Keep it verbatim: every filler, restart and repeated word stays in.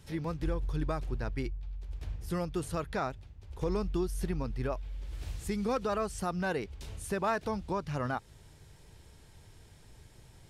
श्रीमंदिर खोलिबाकु दाबी। शुणन्तु सरकार खोलंतु श्रीमंदिर। सिंहद्वार सामनारे सेवायतों धारणा।